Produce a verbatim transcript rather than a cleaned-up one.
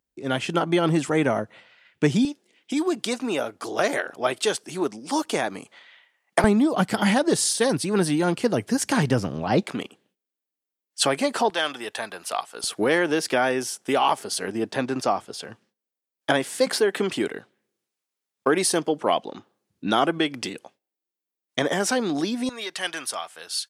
and I should not be on his radar. But he he would give me a glare, like just he would look at me, and I knew I, I had this sense even as a young kid, like this guy doesn't like me. So I get called down to the attendance office, where this guy's the officer, the attendance officer, and I fix their computer. Pretty simple problem, not a big deal. And as I'm leaving the attendance office,